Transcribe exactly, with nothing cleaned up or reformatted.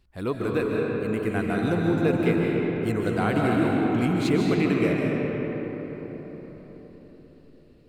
Hello brother, இன்னைக்கு நான் நல்ல மூட்ல இருக்கேன். என்னோட தாடியையும் கிளீன் ஷேவ் பண்ணிடுங்க.